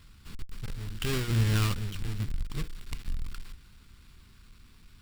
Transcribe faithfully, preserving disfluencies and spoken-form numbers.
What we'll do now is we'll